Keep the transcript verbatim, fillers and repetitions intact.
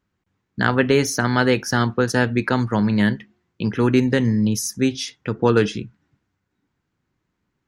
Nowadays some other examples have become prominent, including the Niswich topology.